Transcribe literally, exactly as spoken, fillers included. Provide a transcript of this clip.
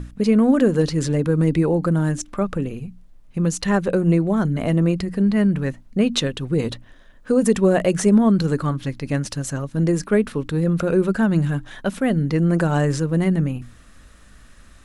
But in order that his labour may be organised properly, he must have only one enemy to contend with, nature to wit, who as it were eggs him on to the conflict against herself and is grateful to him for overcoming her, a friend in the guise of an enemy.